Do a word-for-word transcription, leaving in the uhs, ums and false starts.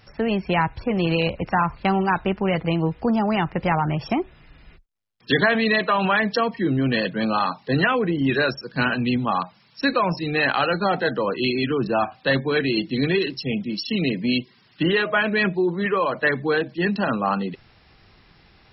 စိုးရိမ်စရာဖြစ်နေတဲ့အကြောင်းရန်ကုန်ကပေးပို့တဲ့သတင်းကိုကိုညံဝင်းအောင်ပြပြပါမယ်ရှင်။ရခိုင်ပြည်နယ်တောင်ပိုင်းကျောက်ဖြူမြို့နယ်အတွင်းကဓညဝတီရေတပ်စခန်းအနီးမှာစစ်ကောင်စီနဲ့အာရက္ခတပ်တော် အေအေ တို့ကြားတိုက်ပွဲတွေဒီကနေ့အချိန်ထိရှိနေပြီးဒီရက်ပိုင်းတွင်ပိုပြီးတော့တိုက်ပွဲပြင်းထန်လာနေတယ်